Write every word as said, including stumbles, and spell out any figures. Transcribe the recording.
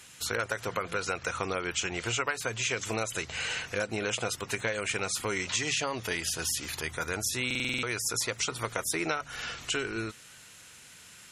Ja tak to pan prezydent Techonowy czyni. Proszę państwa, dzisiaj o dwunastej radni Leszna spotykają się na swojej dziesiątej sesji w tej kadencji. To jest sesja przedwakacyjna, czy